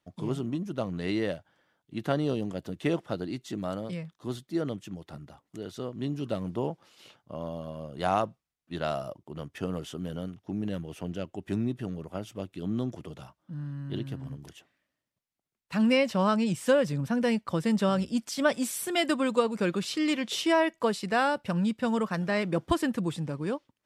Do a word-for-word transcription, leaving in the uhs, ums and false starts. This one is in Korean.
그것은 예. 민주당 내에 이탄희 의원 같은 개혁파들이 있지만은 예. 그것을 뛰어넘지 못한다. 그래서 민주당도 어, 야합이라고는 표현을 쓰면은 국민의 뭐 손잡고 병리평으로 갈 수밖에 없는 구도다. 음. 이렇게 보는 거죠. 당내에 저항이 있어요. 지금 상당히 거센 저항이 있지만 있음에도 불구하고 결국 실리를 취할 것이다. 병리평으로 간다에 몇 퍼센트 보신다고요?